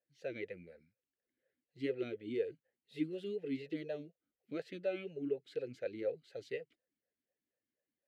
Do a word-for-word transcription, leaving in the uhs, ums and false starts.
जागायदोंमोन। जेब्ला बियो जिगुजौ ब्रैजिदाइनआव वाशिंटन मुलुगसोलोंसालियाव सासे